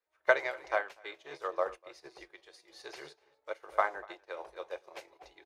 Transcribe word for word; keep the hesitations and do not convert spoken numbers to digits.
For cutting out entire pages or large pieces, you could just use scissors, but for finer detail, you'll definitely need to use